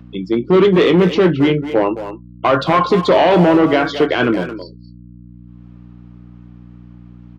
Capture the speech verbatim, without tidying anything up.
including the immature green form, are toxic to all monogastric animals.